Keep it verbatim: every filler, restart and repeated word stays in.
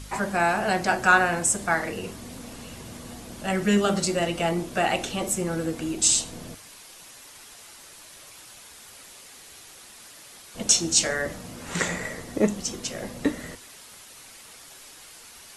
Africa, and I've gone on a safari. And I'd really love to do that again, but I can't say no to the beach. A teacher. A teacher.